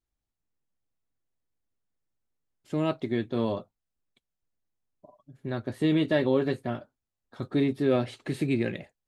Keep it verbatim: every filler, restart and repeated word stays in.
そうなってくると、なんか生命体が俺たちの確率は低すぎるよね。